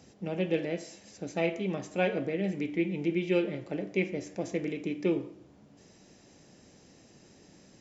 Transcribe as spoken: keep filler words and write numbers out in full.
Nevertheless, society must strike a balance between individual and collective responsibility too.